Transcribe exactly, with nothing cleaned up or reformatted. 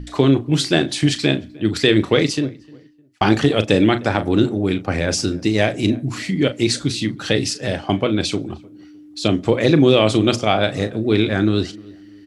kun Rusland, Tyskland, Jugoslavien, Kroatien, Frankrig og Danmark, der har vundet O L på herresiden. Det er en uhyre eksklusiv kreds af håndboldnationer, som på alle måder også understreger, at O L er noget